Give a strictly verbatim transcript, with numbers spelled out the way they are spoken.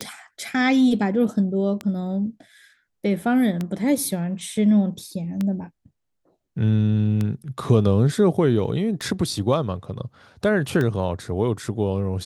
差差异吧，就是很多可能北方人不太喜欢吃那种甜的吧。嗯，可能是会有，因为吃不习惯嘛，可能，但是确实很好吃，我有吃过那种